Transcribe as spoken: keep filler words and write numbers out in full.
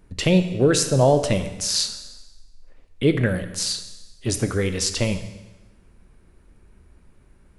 Taint worse than all taints. Ignorance is the greatest taint.